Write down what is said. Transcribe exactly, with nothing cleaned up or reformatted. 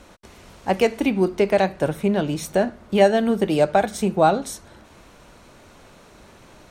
Aquest tribut té caràcter finalista i ha de nodrir a parts iguals